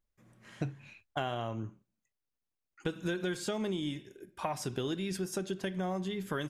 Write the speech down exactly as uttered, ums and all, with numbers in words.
um, but there, there's so many possibilities with such a technology. For